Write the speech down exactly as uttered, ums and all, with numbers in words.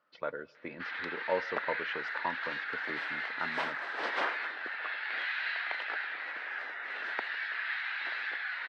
Letters. The Institute also publishes conference proceedings and monograph.